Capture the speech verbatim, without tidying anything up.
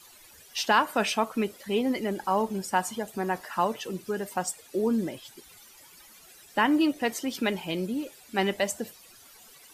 Starr vor Schock mit Tränen in den Augen saß ich auf meiner Couch und wurde fast ohnmächtig. Dann ging plötzlich mein Handy, meine beste